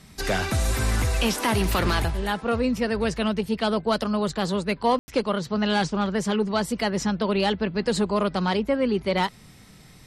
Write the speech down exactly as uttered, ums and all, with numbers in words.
Estar informado. La provincia de Huesca ha notificado cuatro nuevos casos de COVID que corresponden a las zonas de salud básica de Santo Grial, Perpetuo Socorro, Tamarite de Litera